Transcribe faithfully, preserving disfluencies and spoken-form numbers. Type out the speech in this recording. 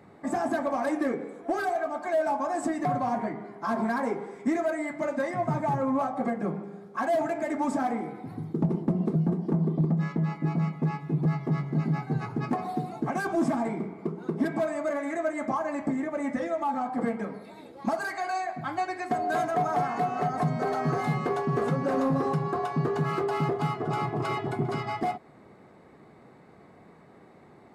அழைந்து ஊழக மக்களை எல்லாம் மதம் செய்து விடுவார்கள். ஆகினாலே இருவரை இப்பொழுது தெய்வமாக உருவாக்க வேண்டும். அடே உடுக்கடி பூசாரி, அடே பூசாரி, இப்பொழுது இவர்கள் இருவரையும் பாடலிப்பு இருவரையும் தெய்வமாக ஆக்க வேண்டும். மதுரை கடை அண்ணனுக்கு சந்தானமா சந்தானமா